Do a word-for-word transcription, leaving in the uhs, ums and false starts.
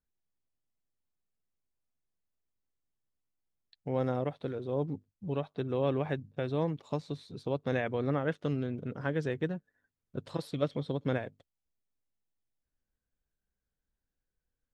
وانا رحت العظام ورحت اللي هو الواحد عظام تخصص اصابات ملاعب، ولا انا عرفت ان إن حاجه زي كده التخصص يبقى اسمه اصابات ملاعب.